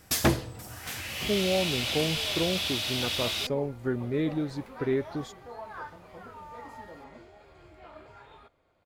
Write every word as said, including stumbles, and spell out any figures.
Um homem com uns troncos de natação vermelhos e pretos